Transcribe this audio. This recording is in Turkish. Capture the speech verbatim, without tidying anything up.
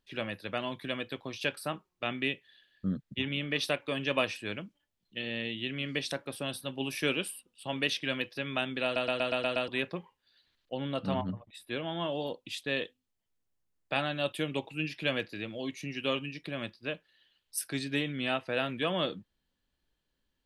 kilometre. Ben on kilometre koşacaksam ben bir yirmi yirmi beş dakika önce başlıyorum. E, yirmi yirmi beş dakika sonrasında buluşuyoruz. Son beş kilometremi ben biraz yapıp onunla tamamlamak Hı-hı. istiyorum ama o işte ben hani atıyorum dokuzuncu kilometredeyim. O üçüncü dördüncü kilometrede sıkıcı değil mi ya falan diyor ama